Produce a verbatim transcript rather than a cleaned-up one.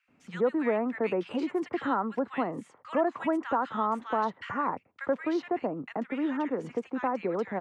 you'll be wearing for vacations to come with Quince. Go to quince dot com slash pack for free shipping and three hundred sixty-five day return.